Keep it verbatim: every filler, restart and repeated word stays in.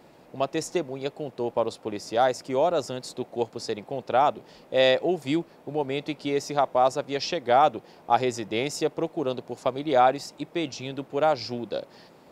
Uma testemunha contou para os policiais que horas antes do corpo ser encontrado, é, ouviu o momento em que esse rapaz havia chegado à residência procurando por familiares e pedindo por ajuda.